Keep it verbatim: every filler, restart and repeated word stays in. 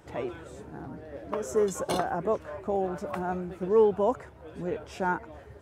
tape. Um, this is a, a book called um, The Rule Book, which uh,